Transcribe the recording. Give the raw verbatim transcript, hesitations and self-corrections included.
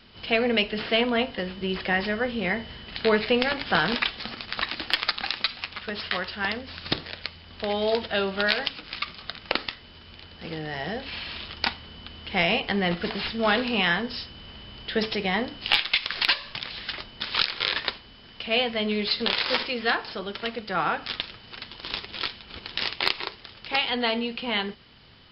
Okay, we're going to make the same length as these guys over here. Fourth finger and thumb. Twist four times. Fold over. Like this. Okay, and then put this in one hand. Twist again. Okay, and then you're just going to twist these up so it looks like a dog. Okay, and then you can